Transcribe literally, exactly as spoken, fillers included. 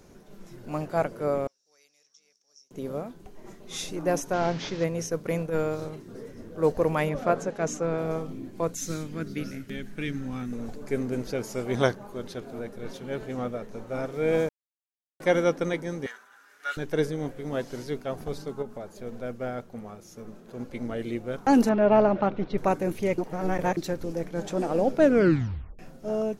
mă încarcă cu energie pozitivă și de asta am și venit să prind locuri mai în față ca să pot să văd bine. E primul an când încerc să vin la concertul de Crăciun, e prima dată, dar care dată ne gândim. Ne trezim un pic mai târziu, că am fost ocupați. Eu de-abia acum sunt un pic mai liber. În general am participat în fiecare an la concertul de Crăciun al operei.